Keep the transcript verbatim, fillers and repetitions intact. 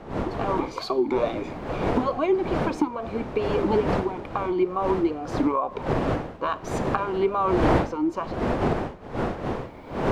So great. Well, we're looking for someone who'd be willing to work early mornings, Rob. That's early mornings on Saturday.